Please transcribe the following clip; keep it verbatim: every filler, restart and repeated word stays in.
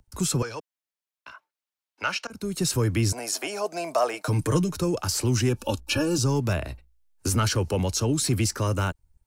svojho. Naštartujte svoj biznis výhodným balíkom produktov a služieb od ČSOB. S našou pomocou si vyskladá